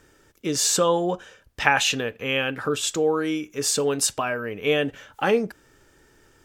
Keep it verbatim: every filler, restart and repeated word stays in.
is so passionate and her story is so inspiring. And I